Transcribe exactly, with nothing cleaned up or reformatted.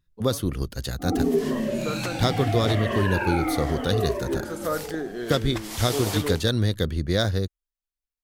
वसूल होता जाता था। ठाकुर द्वारे में कोई ना कोई उत्सव होता ही रहता था। कभी ठाकुर जी का जन्म है, कभी ब्याह है,